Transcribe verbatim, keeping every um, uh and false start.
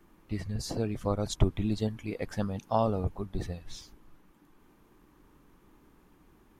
It is necessary for us to diligently examine all our good desires.